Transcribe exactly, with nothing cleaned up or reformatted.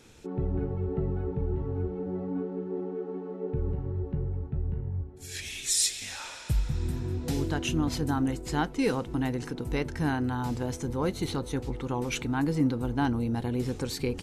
Tačno sedamnaest sati od ponedeljka do petka na dvesta dva sociokulturološki magazin. Dobar dan, u ime realizatorske ekipe